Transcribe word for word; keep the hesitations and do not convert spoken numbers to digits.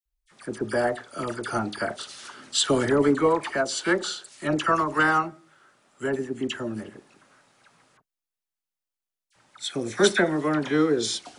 at the back of the contacts. So here we go, Cat six, internal ground, ready to be terminated. So the first thing we're going to do is